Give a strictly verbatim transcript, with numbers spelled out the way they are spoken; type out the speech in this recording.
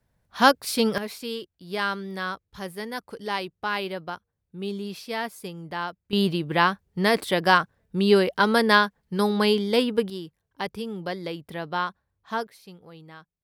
ꯍꯛꯁꯤꯡ ꯑꯁꯤ ꯌꯥꯝꯅ ꯐꯖꯅ ꯈꯨꯠꯂꯥꯏ ꯄꯥꯏꯔꯕ ꯃꯤꯂꯤꯁ꯭ꯌꯥꯁꯤꯡꯗ ꯄꯤꯔꯤꯕ꯭ꯔꯥ ꯅꯠꯇ꯭ꯔꯒ ꯃꯤꯑꯣꯏ ꯑꯃꯅ ꯅꯣꯡꯃꯩ ꯂꯩꯕꯒꯤ ꯑꯊꯤꯡꯕ ꯂꯩꯇ꯭ꯔꯕ ꯍꯛꯁꯤꯡ ꯑꯣꯏꯅ